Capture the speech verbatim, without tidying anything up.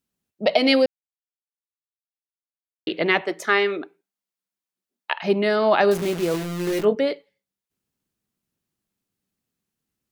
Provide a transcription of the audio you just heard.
and it was, and at the time, I know I was maybe a little bit